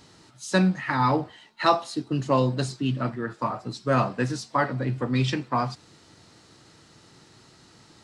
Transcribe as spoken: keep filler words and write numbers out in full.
somehow helps you control the speed of your thoughts as well. This is part of the information process.